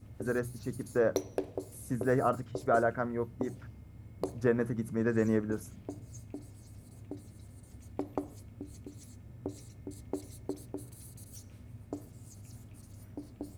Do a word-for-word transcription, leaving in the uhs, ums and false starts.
resti çekip de sizle artık hiçbir alakam yok deyip cennete gitmeyi de deneyebilirsin.